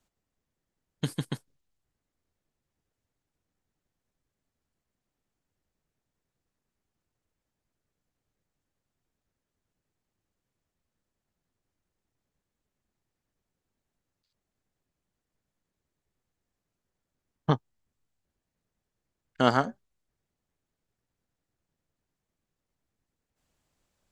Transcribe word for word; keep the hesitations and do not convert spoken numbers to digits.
Aha.